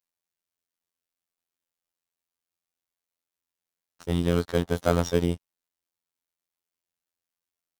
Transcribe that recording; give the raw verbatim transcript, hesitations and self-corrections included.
Sí, yo es que ahí está la serie.